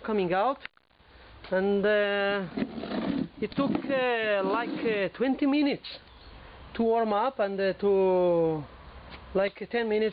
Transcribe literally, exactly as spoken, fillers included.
coming out, and uh, it took uh, like uh, twenty minutes to warm up, and uh, to like ten minutes